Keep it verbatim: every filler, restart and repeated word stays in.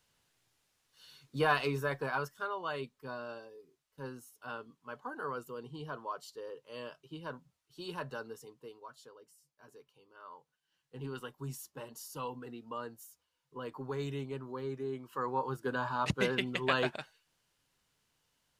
Yeah, exactly. I was kind of like, because uh, um, my partner was the one, he had watched it, and he had he had done the same thing, watched it like as it came out, and he was like, we spent so many months like waiting and waiting for what was gonna happen, yeah. like.